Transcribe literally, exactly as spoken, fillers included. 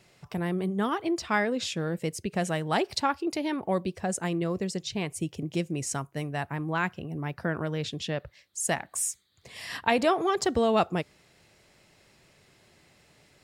And I'm not entirely sure if it's because I like talking to him or because I know there's a chance he can give me something that I'm lacking in my current relationship, sex. I don't want to blow up my